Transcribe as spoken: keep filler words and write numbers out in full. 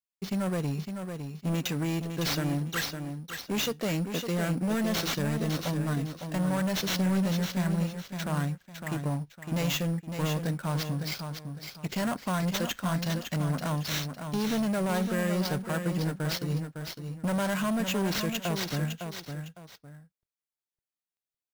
already, already, you need to read the sermon. You should think that they are more necessary than your own life, and more necessary than your family, tribe, people, nation, world, and cosmos. You cannot find such content anywhere else, even in the libraries of Harvard University, no matter how much you research elsewhere.